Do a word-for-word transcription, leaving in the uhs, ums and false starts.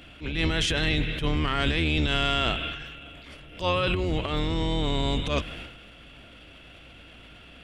لم شهدتم علينا قالوا أنطق